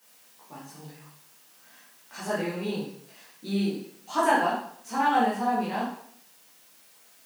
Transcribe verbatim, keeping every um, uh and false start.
완성돼요. 가사 내용이 이 화자가 사랑하는 사람이랑